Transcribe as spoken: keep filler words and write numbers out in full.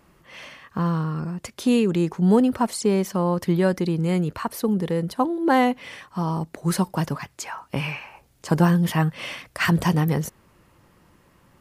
아, 특히 우리 굿모닝 팝스에서 들려드리는 이 팝송들은 정말 어, 보석과도 같죠. 예, 저도 항상 감탄하면서